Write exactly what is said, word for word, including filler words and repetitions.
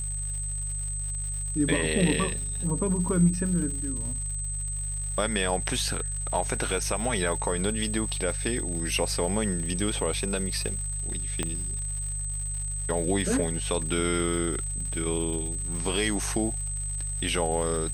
Et bon, après, on voit pas, on voit pas beaucoup Amixem de la vidéo. Hein. Ouais, mais en plus, en fait, récemment, il y a encore une autre vidéo qu'il a fait où, genre, c'est vraiment une vidéo sur la chaîne d'Amixem où il fait. Et en gros, ils ouais. font une sorte de de vrai ou faux. Et genre, euh,